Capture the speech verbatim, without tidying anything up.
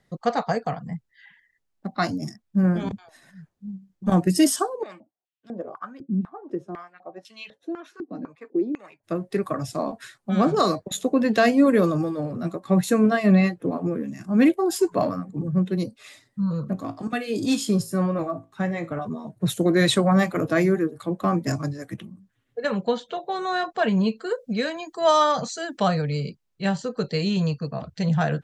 物価高いからね。高いね。ううん。ん。まあ別にサーモン、なんだろう、アメ日本ってさ、なんか別に普通のスーパーでも結構いいもんいっぱい売ってるからさ、うわざん。わざコストコで大容量のものをなんか買う必要もないよね、とは思うよね。アメリカのスーパーはなんかもう本当に、うなんん。かあんまりいい品質のものが買えないから、まあコストコでしょうがないから大容量で買うか、みたいな感じだけど。でもコストコのやっぱり肉牛肉はスーパーより安くていい肉が手に入る